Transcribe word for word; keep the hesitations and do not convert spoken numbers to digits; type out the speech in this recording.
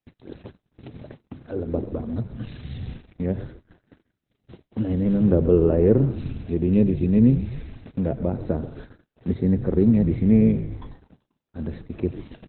lebat banget ya. Nah ini memang double layer, jadinya di sini nih nggak basah, di sini kering ya, di sini ada sedikit